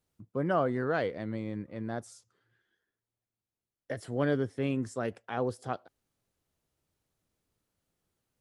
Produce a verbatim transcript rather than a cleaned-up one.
But no, you're right. I mean, and that's that's one of the things like I was taught